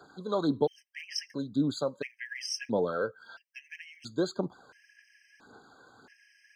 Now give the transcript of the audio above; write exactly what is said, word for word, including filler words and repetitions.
even though they both basically do something very similar, this comp-